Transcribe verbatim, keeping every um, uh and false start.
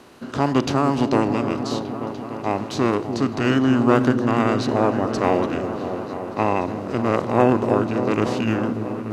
come to terms with our limits, um, to, to daily recognize our mortality. Um, and that I would argue that if you